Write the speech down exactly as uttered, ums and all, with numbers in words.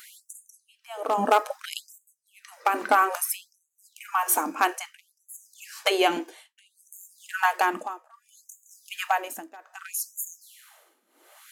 รองรับผู้ป่วยถึงปานกลางและสี่ประมาณ สามพันเจ็ดร้อย เตียงบูรณาการความพยาบาลในสังกัดกระทรวง